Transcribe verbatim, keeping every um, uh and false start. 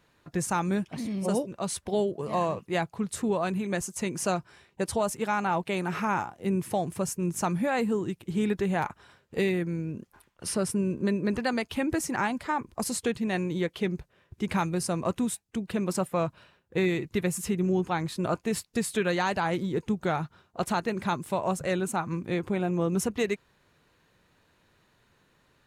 det samme. Og sprog, så sådan, og, sprog ja. og ja, kultur og en hel masse ting. Så jeg tror også, at Iran og afghaner har en form for sådan, samhørighed i hele det her. Øhm, så sådan, men, men det der med at kæmpe sin egen kamp, og så støtte hinanden i at kæmpe de kampe, som, og du, du kæmper så for øh, diversitet i modebranchen, og det, det støtter jeg dig i, at du gør, og tager den kamp for os alle sammen øh, på en eller anden måde. Men så bliver det